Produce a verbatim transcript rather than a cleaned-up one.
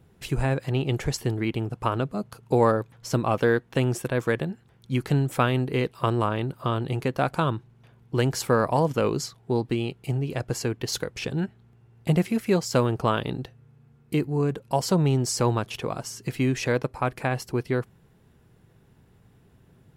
If you have any interest in reading the Pana book or some other things that I've written, you can find it online on Inkitt dot com. Links for all of those will be in the episode description. And if you feel so inclined, it would also mean so much to us if you share the podcast with your